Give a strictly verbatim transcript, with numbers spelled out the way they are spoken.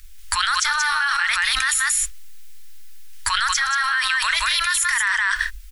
この茶碗は割れています。この茶碗は汚れていますから